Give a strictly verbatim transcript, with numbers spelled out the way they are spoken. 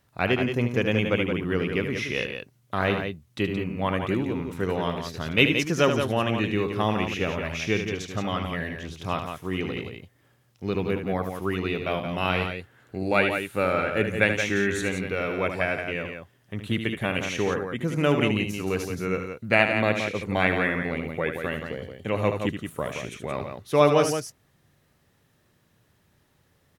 I didn't think that anybody would really give a shit. I didn't want to do them for the longest time. Maybe it's because I was wanting to do a comedy show and I should just come on here and just talk freely. A little bit more freely about my life uh, adventures and uh, what have you. And keep it kind of short, because nobody needs to listen to the, that much of my rambling, quite frankly. It'll help keep you fresh as well. So I was...